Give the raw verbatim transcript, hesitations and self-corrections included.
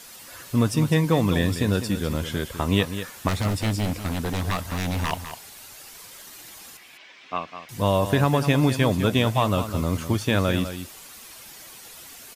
那么今天跟我们连线的记者呢是唐烨，马上接进唐烨的电话。唐烨你好。好好。呃，非常抱歉，目前我们的电话呢可能出现了一。